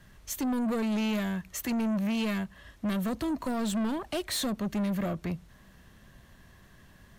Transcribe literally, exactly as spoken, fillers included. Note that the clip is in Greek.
στη Μογγολία, στην Ινδία, να δω τον κόσμο έξω από την Ευρώπη.